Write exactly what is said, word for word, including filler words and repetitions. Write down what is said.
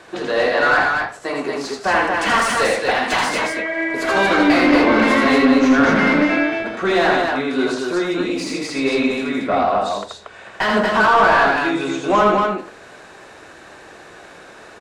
today, and I think it's fantastic, fantastic. It's called an Engelmann made in Germany. The preamp uses three E C C eighty-three valves, and the power amp uses one